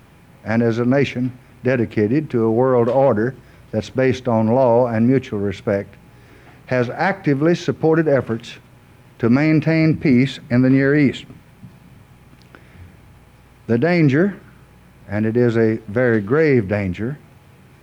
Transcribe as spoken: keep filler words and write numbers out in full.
and as a nation dedicated to a world order that's based on law and mutual respect, has actively supported efforts to maintain peace in the Near East. The danger, and it is a very grave danger,